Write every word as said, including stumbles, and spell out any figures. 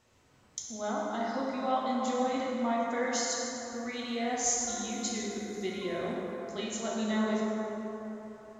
Well, I hope you all enjoyed my first three D S YouTube video. Please let me know if